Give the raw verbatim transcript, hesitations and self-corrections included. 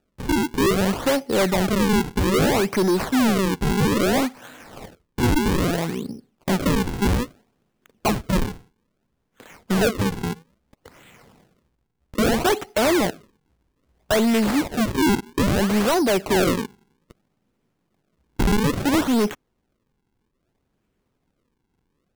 Et on sait euh, dans le que les filles euh, en fait, elle, elle les justifie en disant bah, que